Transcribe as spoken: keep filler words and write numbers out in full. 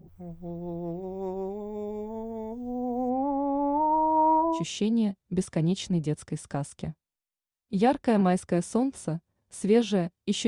Ощущение бесконечной детской сказки. Яркое майское солнце, свежее, еще